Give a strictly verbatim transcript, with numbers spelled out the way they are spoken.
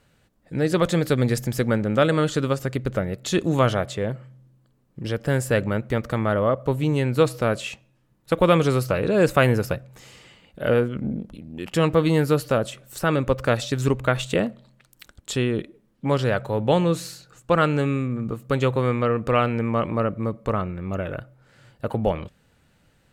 No i zobaczymy, co będzie z tym segmentem. Dalej mam jeszcze do Was takie pytanie. Czy uważacie, że ten segment, Piątka Maroła, powinien zostać, zakładamy, że zostaje, że jest fajny, zostaje. Czy on powinien zostać w samym podcaście, w Zróbkaście, czy może jako bonus w porannym, w poniedziałkowym porannym, porannym Morele, jako bonus?